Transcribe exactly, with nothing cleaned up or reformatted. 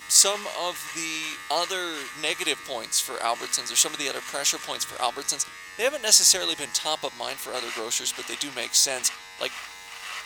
some of the other negative points for Albertsons, or some of the other pressure points for Albertsons, they haven't necessarily been top of mind for other grocers, but they do make sense. Like,